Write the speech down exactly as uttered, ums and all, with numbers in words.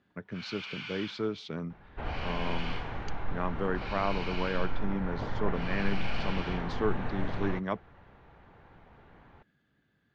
a consistent basis. And um, you know, I'm very proud of the way our team has sort of managed some of the uncertainties leading up